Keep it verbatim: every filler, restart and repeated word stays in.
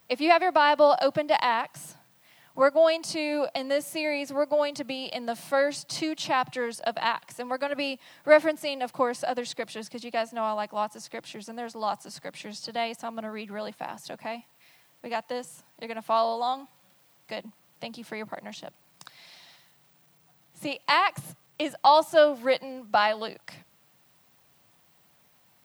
If you have your Bible open to Acts, we're going to, in this series, we're going to be in the first two chapters of Acts. And we're going to be referencing, of course, other scriptures, because you guys know I like lots of scriptures, and there's lots of scriptures today, so I'm going to read really fast, okay? We got this? You're going to follow along? Good. Thank you for your partnership. See, Acts is also written by Luke.